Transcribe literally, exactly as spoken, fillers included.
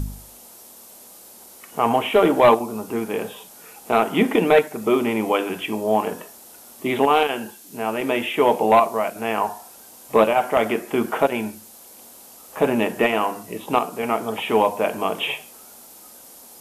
I'm going to show you why we're going to do this. Now, you can make the boot any way that you want it. These lines, now they may show up a lot right now, but after I get through cutting cutting it down, it's not they're not going to show up that much.